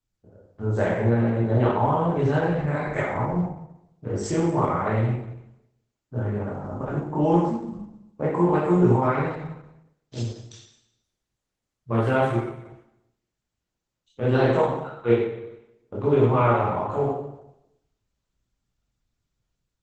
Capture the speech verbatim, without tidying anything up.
dạng nhỏ nhỏ như thế, há cảo, rồi xíu ngoại, rồi bánh cuốn, bánh cuốn bánh cuốn từ khoai ấy. Ngoài ra thì bây giờ có việc ở cái điều hoa là họ không